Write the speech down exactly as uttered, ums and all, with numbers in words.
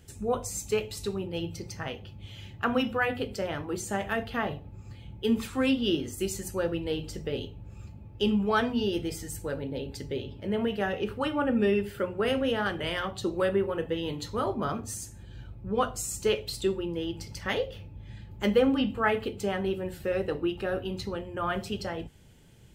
What steps do we need to take? And we break it down. We say, okay, in three years, this is where we need to be. In one year, this is where we need to be. And then we go, if we want to move from where we are now to where we want to be in twelve months, what steps do we need to take? And then we break it down even further. We go into a ninety day